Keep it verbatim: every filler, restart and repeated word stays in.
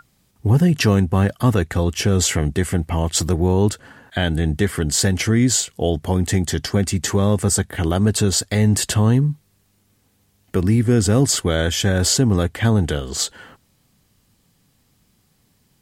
Were they joined by other cultures from different parts of the world and in different centuries, all pointing to twenty twelve as a calamitous end time? Believers elsewhere share similar calendars.